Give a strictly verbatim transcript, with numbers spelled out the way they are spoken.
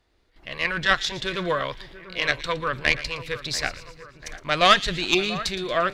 An Introduction to the World in October of nineteen fifty-seven. My launch of the E two